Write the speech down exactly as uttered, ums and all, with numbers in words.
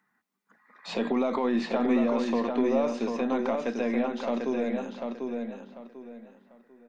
Sekulako iskanbila sortu da zezena kafetegian sartu denean.